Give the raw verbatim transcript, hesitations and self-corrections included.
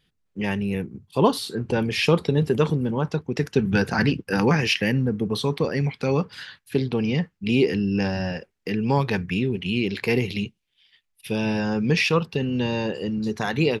يعني خلاص انت مش شرط ان انت تاخد من وقتك وتكتب تعليق آه، وحش، لان ببساطة اي محتوى في الدنيا ليه ال- آه، المعجب بيه وليه الكاره ليه. فمش شرط ان ان تعليقك